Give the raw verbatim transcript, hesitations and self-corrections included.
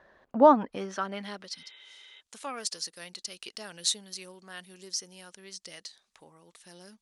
One is uninhabited. The foresters are going to take it down as soon as the old man who lives in the other is dead. Poor old fellow.